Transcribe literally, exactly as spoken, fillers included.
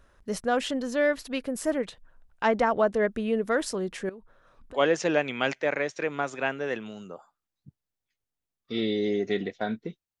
This notion deserves to be considered. I doubt whether it be universally true. ¿Cuál es el animal terrestre más grande del mundo? Eh, ¿El elefante?